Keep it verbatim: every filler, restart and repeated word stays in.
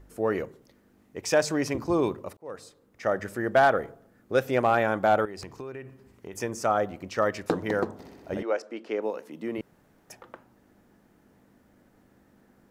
for you. Accessories include, of course, a charger for your battery. Lithium-ion battery is included. It's inside. You can charge it from here. A U S B cable if you do need